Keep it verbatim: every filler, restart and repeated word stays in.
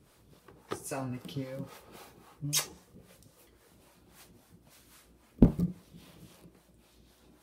Sonic Q.